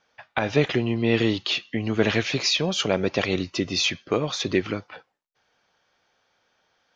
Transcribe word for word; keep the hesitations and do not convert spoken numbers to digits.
Avec le numérique, une nouvelle réflexion sur la matérialité des supports se développe.